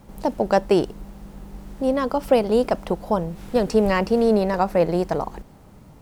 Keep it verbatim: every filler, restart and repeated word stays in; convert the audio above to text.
แต่ปกตินี่นาก็เฟรนลี่กับทุกคนอย่างทีมงานที่นี่นี่นาก็เฟรนลี่ตลอด